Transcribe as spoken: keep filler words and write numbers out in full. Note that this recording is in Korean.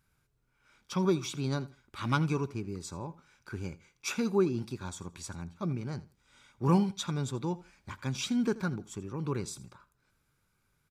천구백육십이 년 밤안개로 데뷔해서 그해 최고의 인기 가수로 비상한 현미는 우렁차면서도 약간 쉰 듯한 목소리로 노래했습니다.